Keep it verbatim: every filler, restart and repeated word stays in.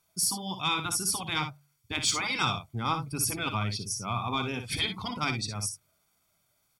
so, äh, das ist so der, der Trailer, ja, des Himmelreiches, ja, aber der Film kommt eigentlich erst